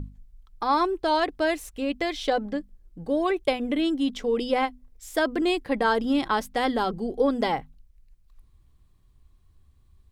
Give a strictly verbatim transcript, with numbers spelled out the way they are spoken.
आमतौर पर स्केटर शब्द गोलटेंडरें गी छोड़ियै सभनें खढारियें आस्तै लागू होंदा ऐ।